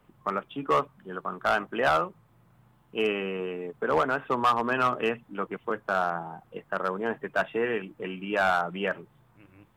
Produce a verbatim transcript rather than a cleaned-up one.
con los chicos y con cada empleado. Eh, pero bueno, eso más o menos es lo que fue esta esta reunión, este taller el, el día viernes.